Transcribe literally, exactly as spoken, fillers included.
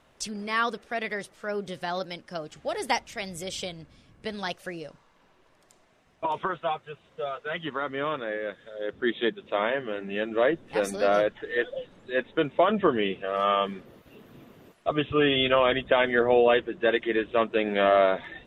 to now the Predators pro development coach. What has that transition been like for you? Well, first off, just uh, thank you for having me on. I, I appreciate the time and the invite. Absolutely. And uh, it's, it's, it's been fun for me. Um, obviously, you know, anytime your whole life is dedicated to something, uh,